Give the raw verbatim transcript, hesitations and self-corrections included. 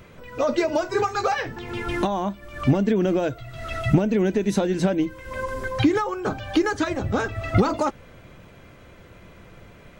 के मन्त्री बन्न गए? अँ मन्त्री हुन गयो। मन्त्री हुन त्यति सजिलो छ नि? किन हुन्न? किन छैन? उहाँ